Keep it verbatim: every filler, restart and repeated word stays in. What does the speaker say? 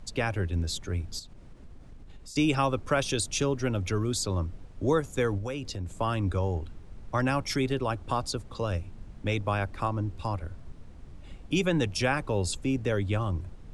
scattered in the streets. See how the precious children of Jerusalem, worth their weight in fine gold, are now treated like pots of clay made by a common potter. Even the jackals feed their young,